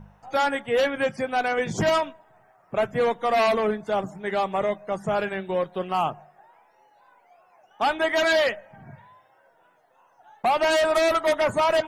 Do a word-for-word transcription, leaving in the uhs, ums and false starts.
రాష్ట్రానికి ఏమి తెచ్చిందనే విషయం ప్రతి ఒక్కరూ ఆలోచించాల్సిందిగా మరొక్కసారి నేను కోరుతున్నా. అందుకని పదహైదు రోజులకు ఒకసారి